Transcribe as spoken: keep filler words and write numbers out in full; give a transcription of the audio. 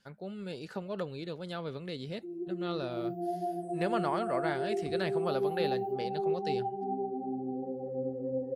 Anh cũng Mỹ không có đồng ý được với nhau về vấn đề gì hết. Đâm ra là nếu mà nói rõ ràng ấy thì cái này không phải là vấn đề là mẹ nó không có tiền.